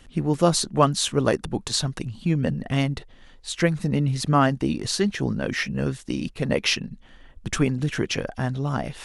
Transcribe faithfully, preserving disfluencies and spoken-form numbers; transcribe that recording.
He will thus at once relate the book to something human and strengthen in his mind the essential notion of the connection between literature and life.